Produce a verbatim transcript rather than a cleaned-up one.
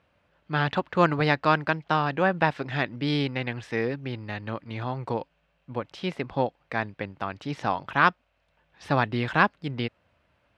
มาทบทวนไวยากรณ์กันต่อด้วยแบบฝึกหัด B ในหนังสือมินนาโนะนิฮงโกะบทที่สิบหกกันเป็นตอนที่สองครับสวัสดีครับยินดี